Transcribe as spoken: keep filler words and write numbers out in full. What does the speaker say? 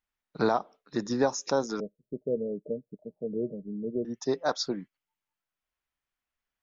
Là, les diverses classes de la société américaine se confondaient dans une égalité absolue.